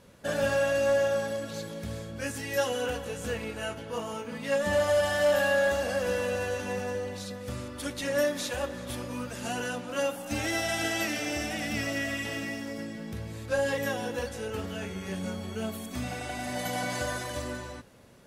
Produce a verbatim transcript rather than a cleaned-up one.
عشق به زیارت زینب بانوی عشق، تو که امشب تو اون حرم رفتی به عیادت رقیه هم رفتی.